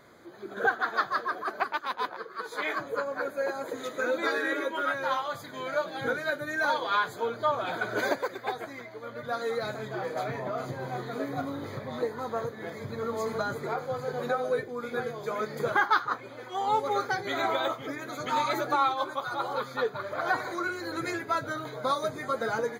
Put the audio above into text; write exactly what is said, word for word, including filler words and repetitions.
Shit! So masaya si Lutan. Dali mo mga tao siguro. Dali lang, dali lang. Oh, asshole to ah. Si Basti, kung may bigla kayo ano yung problema, bakit pinulong si Basti? Pinakuha yung ulo na ni John. Oo, putang ina. Binigay sa tao. Oh shit. Ang ulo nito, lumilipad. Bawat di pa dala.